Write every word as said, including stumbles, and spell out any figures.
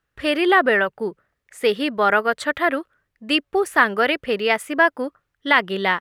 ଫେରିଲାବେଳକୁ ସେହି ବରଗଛଠାରୁ ଦୀପୁ ସାଙ୍ଗରେ ଫେରି ଆସିବାକୁ ଲାଗିଲା ।